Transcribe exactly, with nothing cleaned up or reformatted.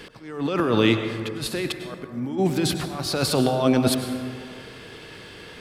We are literally to the State Department move this process along in the